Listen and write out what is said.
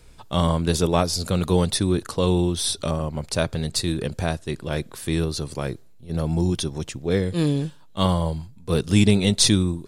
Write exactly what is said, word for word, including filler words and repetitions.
Um, there's a lot that's going to go into it. Clothes. Um, I'm tapping into empathic like feels of like, you know, moods of what you wear. Mm. Um, but leading into